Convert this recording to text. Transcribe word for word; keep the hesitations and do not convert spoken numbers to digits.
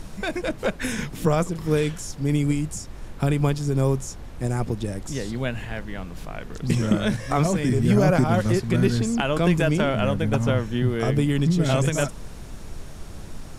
Frosted Flakes, Mini Wheats, Honey Bunches and Oats, and Apple Jacks. Yeah, you went heavy on the fibers. Yeah. I'm saying if you had a heart condition, I don't think that's our. I don't think that's our view. I bet you're nutritionist. I don't think that's.